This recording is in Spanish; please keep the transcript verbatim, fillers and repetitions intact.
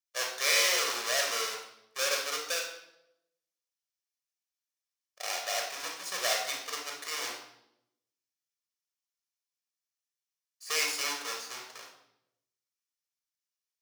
Ok, vale. ¿Y ahora por usted? Ah, date, no puse date, pero ¿por qué? Sí, cinco, cinco.